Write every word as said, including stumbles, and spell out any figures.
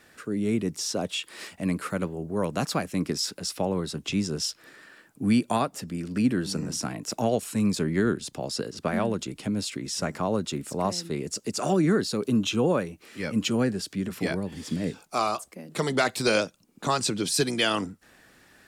created such an incredible world. That's why I think as, as followers of Jesus, we ought to be leaders in the science. All things are yours, Paul says. Biology, chemistry, psychology, That's philosophy. Good. It's it's all yours. So enjoy, yep. enjoy this beautiful yep. world he's made. Uh, That's good. Coming back to the concept of sitting down